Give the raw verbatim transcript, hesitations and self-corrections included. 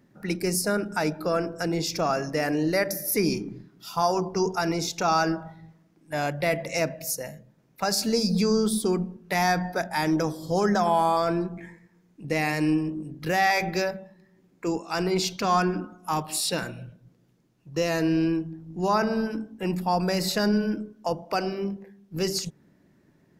application icon uninstall. Then let's see how to uninstall uh, that apps. Firstly, you should tap and hold on, then drag to uninstall option. Then one information open which